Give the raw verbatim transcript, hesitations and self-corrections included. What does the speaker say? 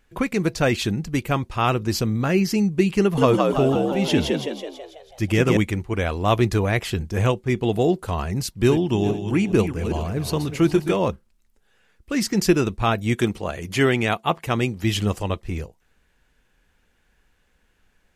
Quick invitation to become part of this amazing beacon of hope called Vision. Together we can put our love into action to help people of all kinds build or rebuild their lives on the truth of God. Please consider the part you can play during our upcoming Vision-a-thon appeal.